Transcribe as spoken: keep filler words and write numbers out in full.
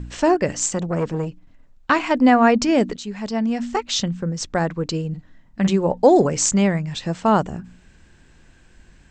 "Fergus," said Waverley, "I had no idea that you had any affection for Miss Bradwardine, and you were always sneering at her father."